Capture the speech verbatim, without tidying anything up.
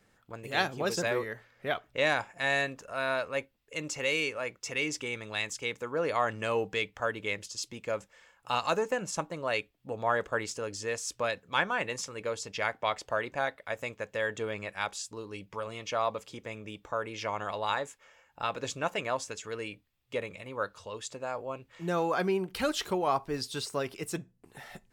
when the yeah, GameCube it was, was out. Year. Yeah, yeah, and uh, like in today, like today's gaming landscape, there really are no big party games to speak of, uh, other than something like well, Mario Party still exists, but my mind instantly goes to Jackbox Party Pack. I think that they're doing an absolutely brilliant job of keeping the party genre alive, uh, but there's nothing else that's really getting anywhere close to that one. No, I mean couch co-op is just like it's a.